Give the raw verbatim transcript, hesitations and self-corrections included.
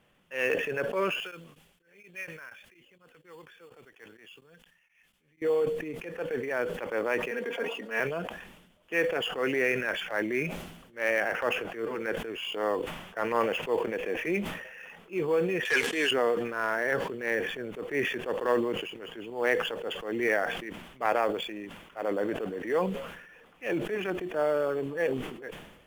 Ε, συνεπώς, είναι ένα στοίχημα το οποίο εγώ πιστεύω θα το κερδίσουμε, διότι και τα παιδιά, τα παιδάκια είναι πειθαρχημένα και τα σχολεία είναι ασφαλή, με, εφόσον τηρούν τους ο, κανόνες που έχουν τεθεί. Οι γονείς ελπίζω να έχουν συνειδητοποιήσει το πρόβλημα του συνοστισμού έξω από τα σχολεία στην παράδοση παραλαβή των παιδιών και ελπίζω ότι τα, ε,